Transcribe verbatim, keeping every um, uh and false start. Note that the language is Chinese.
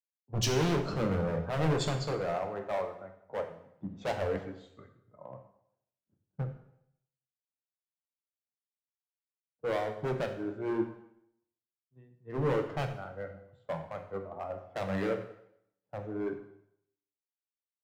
我觉得有可能诶，它那个香臭的味道的那个罐底下还会是水，你知道吗？对啊，就感觉是你你如果看哪个人不爽的话，你就把它像那个像是